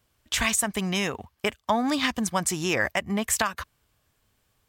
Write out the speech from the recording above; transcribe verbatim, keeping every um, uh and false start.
Try something new. It only happens once a year at Knix dot com.